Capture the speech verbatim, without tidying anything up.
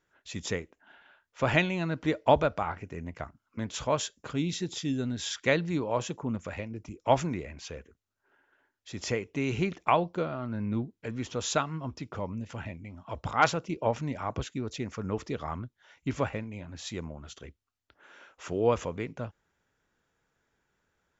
Citat. Forhandlingerne bliver op ad bakke denne gang, men trods krisetiderne skal vi jo også kunne forhandle de offentlige ansatte. Citat. Det er helt afgørende nu, at vi står sammen om de kommende forhandlinger og presser de offentlige arbejdsgiver til en fornuftig ramme i forhandlingerne, siger Mona Striib. FOA forventer,